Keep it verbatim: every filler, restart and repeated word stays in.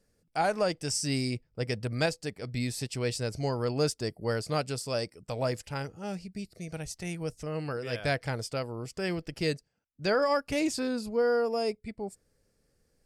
I'd like to see like a domestic abuse situation that's more realistic, where it's not just like the lifetime, oh, he beats me, but I stay with him, or yeah. like that kind of stuff, or stay with the kids. There are cases where like people